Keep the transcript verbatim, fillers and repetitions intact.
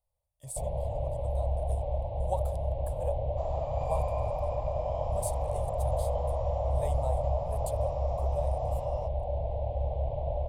ꯏꯁꯤꯡ ꯌꯥꯎꯕꯒꯤ ꯃꯇꯥꯡꯗ ꯑꯩ ꯋꯥꯈꯜ ꯈꯔ ꯋꯥꯗꯨꯅ ꯂꯩ꯫ ꯃꯁꯤꯅ ꯑꯩꯒꯤ ꯆꯥꯛꯁꯪꯒꯤ ꯂꯩꯃꯥꯏ ꯅꯠꯇ꯭ꯔꯒ ꯈꯨꯠꯂꯥꯏ ꯑꯃ ꯐꯥꯎꯕ